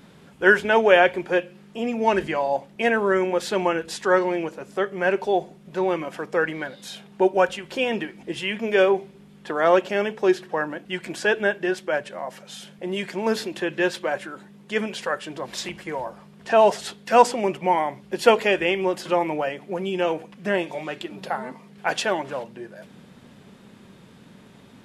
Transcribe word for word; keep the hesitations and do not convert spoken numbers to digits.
There's no way I can put any one of y'all in a room with someone that's struggling with a th- medical dilemma for thirty minutes. But what you can do is you can go to Riley County Police Department, you can sit in that dispatch office, and you can listen to a dispatcher give instructions on C P R. Tell tell someone's mom, it's okay, the ambulance is on the way, when you know they ain't going to make it in time. I challenge y'all to do that.